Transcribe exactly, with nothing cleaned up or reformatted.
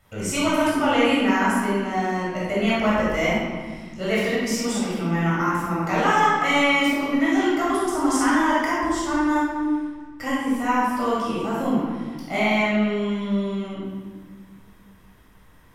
Σίγουρα θα έρθει ο μπαλερίνα στην ε, ταινία που έπεται. Δηλαδή αυτό είναι επισήμως ανακοινωμένο, αν θυμάμαι καλά. Ε, στο Continental κάπως μας τα μασάνε, αλλά κάπως σαν να κάτι θα αυτό εκεί, θα δούμε. Ε,